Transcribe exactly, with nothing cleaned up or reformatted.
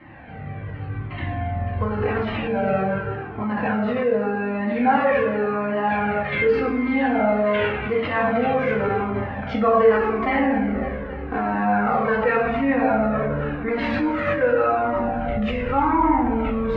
On a perdu, euh, on a perdu euh, l'image, euh, la, le souvenir euh, des pierres rouges euh, qui bordaient la fontaine. Euh, on a perdu euh, le souffle euh, du vent.